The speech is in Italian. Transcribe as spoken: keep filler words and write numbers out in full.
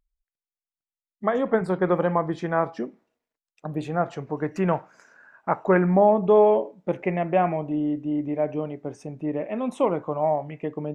Ma io penso che dovremmo avvicinarci, avvicinarci un pochettino a quel modo perché ne abbiamo di, di- di ragioni per sentire, e non solo economiche, come